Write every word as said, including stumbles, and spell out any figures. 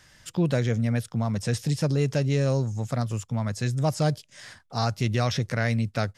takže v Nemecku máme cez tridsať lietadiel, vo Francúzsku máme cez dvadsať a tie ďalšie krajiny tak